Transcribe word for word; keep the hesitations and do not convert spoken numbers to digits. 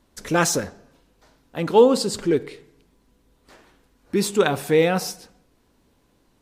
Klasse, ein großes Glück, bis du erfährst,